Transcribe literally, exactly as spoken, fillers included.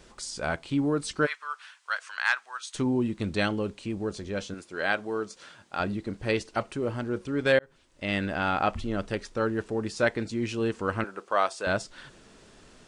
Uh, keyword scraper, right from AdWords tool. You can download keyword suggestions through AdWords. Uh, you can paste up to one hundred through there, and uh, up to, you know, it takes thirty or forty seconds usually for one hundred to process.